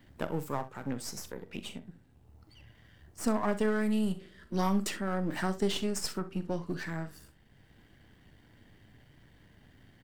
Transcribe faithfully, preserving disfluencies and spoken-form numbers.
the overall prognosis for the patient. So are there any long-term health issues for people who have